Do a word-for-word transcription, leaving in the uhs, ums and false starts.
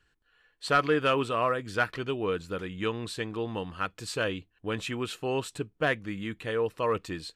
Sadly, those are exactly the words that a young single mum had to say when she was forced to beg the U K authorities